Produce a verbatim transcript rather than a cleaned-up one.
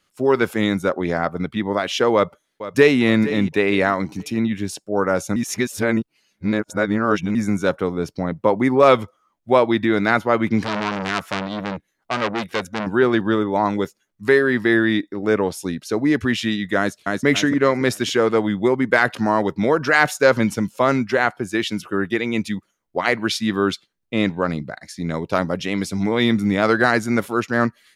for the fans that we have and the people that show up day in and day out and continue to support us. And reasons up till this point, but we love what we do, and that's why we can come on and have fun even on a week that's been really, really long with very, very little sleep. So we appreciate you guys. Guys, make sure you don't miss the show, though. We will be back tomorrow with more draft stuff and some fun draft positions. We're getting into wide receivers and running backs. You know, we're talking about Jameson Williams and the other guys in the first round.